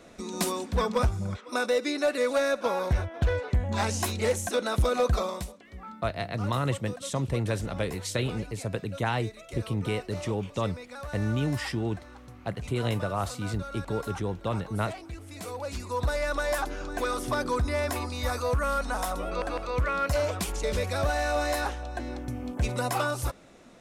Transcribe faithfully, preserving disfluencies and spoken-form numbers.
My baby know they wear bomb. I see this, so now follow come. And management sometimes isn't about exciting, it's about the guy who can get the job done. And Neil showed at the tail end of last season he got the job done, and that's Wells Fargo near me, me I go run now. Go go go run. Hey, say make a wire wire. If not bounce.